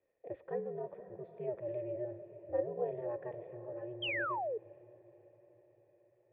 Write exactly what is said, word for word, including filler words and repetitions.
Euskaldunok guztiok elebidun, badugu elebakar izango bagina legez.